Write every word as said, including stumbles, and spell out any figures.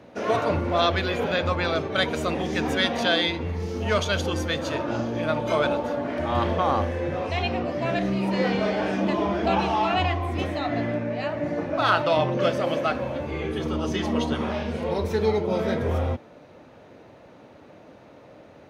Poklon, pa vidjeli ste da je dobila prekrasan buket cveća i još nešto u sveće, jedan koverat. Aha. Da je nekako kovertice, kad dobim koverat, svi se obraduju, jel? Pa dobro, to je samo znak, čisto da se ispoštujemo. Koliko se dugo poznajete?